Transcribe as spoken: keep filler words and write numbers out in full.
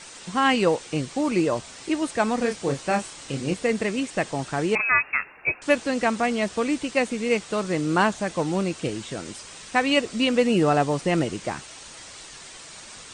Ohio en julio y buscamos respuestas en esta entrevista con Javier, experto en campañas políticas y director de Massa Communications. Javier, bienvenido a La Voz de América.